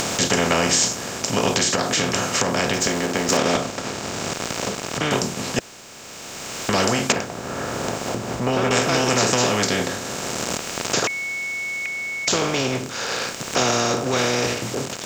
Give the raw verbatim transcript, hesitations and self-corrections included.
It's been a nice little distraction from editing and things like that. Mm. My week. More than, I, more than I thought I was doing. So a meme uh, where